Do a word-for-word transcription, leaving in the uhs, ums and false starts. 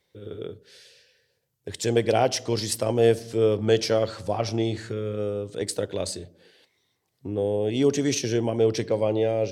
Chcemy grać, korzystamy w meczach ważnych w Ekstraklasie. No i oczywiście, że mamy oczekiwania,